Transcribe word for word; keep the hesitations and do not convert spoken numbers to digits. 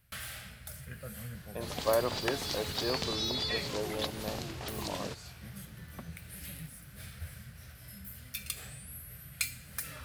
In spite of this, I still believe that there were men on Mars.